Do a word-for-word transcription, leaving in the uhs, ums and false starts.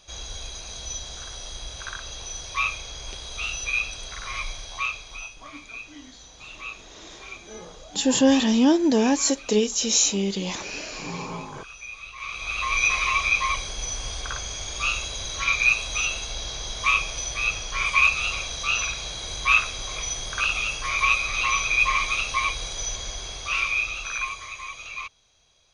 Чужой район, двадцать третья серия.